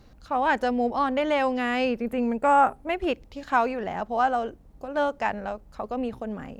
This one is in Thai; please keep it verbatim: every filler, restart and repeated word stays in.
เขาอาจจะ move on ได้เร็วไงจริงๆมันก็ไม่ผิดที่เขาอยู่แล้วเพราะว่าเราก็เลิกกันแล้วเขาก็มีคนใหม่